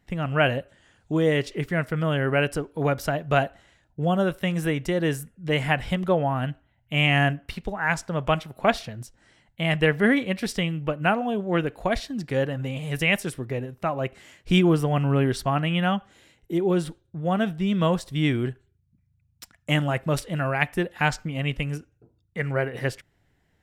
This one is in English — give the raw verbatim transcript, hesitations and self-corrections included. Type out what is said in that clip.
thing on Reddit, which if you're unfamiliar, Reddit's a, a website, but one of the things they did is they had him go on and people asked him a bunch of questions. And they're very interesting, but not only were the questions good and the, his answers were good, it felt like he was the one really responding, you know? It was one of the most viewed and like most interacted Ask Me Anythings in Reddit history.